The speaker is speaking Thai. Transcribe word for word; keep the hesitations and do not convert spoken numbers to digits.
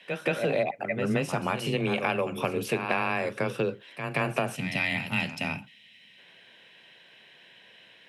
ก็คือ เอ ไอ มันไม่สามารถที่จะมีอารมณ์ความรู้สึกได้ ก็คือการตัดสินใจอะอาจจะ